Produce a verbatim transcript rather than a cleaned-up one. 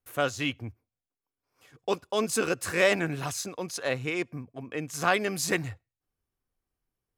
versiegen. Und unsere Tränen lassen uns erheben, um in seinem Sinne